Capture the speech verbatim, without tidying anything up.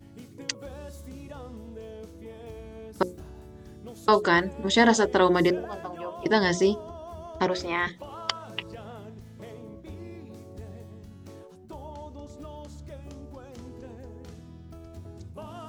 Tahu kan? Maksudnya rasa trauma dia tuh bukan tanggung jawab kita nggak sih? Harusnya.